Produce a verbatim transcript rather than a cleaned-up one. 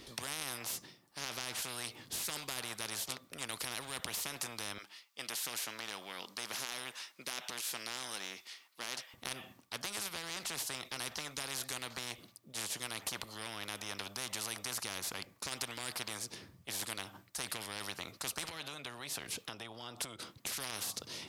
brands have actually somebody that is, you know, kind of representing them in the social media world. They've hired that personality, right? And I think it's very interesting, and I think that is going to be just going to keep growing at the end of the day, just like these guys. Like, content marketing is, is going to take over everything because people are doing their research, and they want to trust